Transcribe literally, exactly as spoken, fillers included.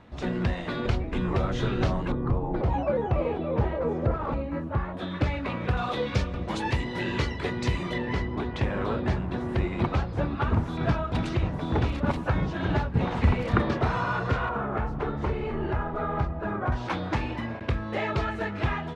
In Russia long ago, most people look at him with terror and fear. But the Moscow kid, he was such a lovely kid. Rasputin, lover of the Russian queen. There was a cat.